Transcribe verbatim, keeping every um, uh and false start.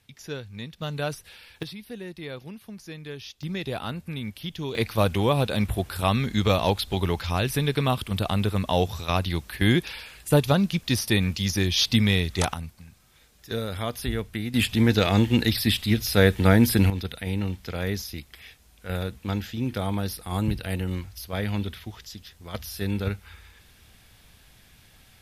X nennt man das. Skifälle, der Rundfunksender Stimme der Anden in Quito, Ecuador, hat ein Programm über Augsburger Lokalsender gemacht, unter anderem auch Radio Kö. Seit wann gibt es denn diese Stimme der Anden? Der H C J B, die Stimme der Anden, existiert seit neunzehnhunderteinunddreißig. Äh, man fing damals an mit einem zweihundertfünfzig Watt Sender.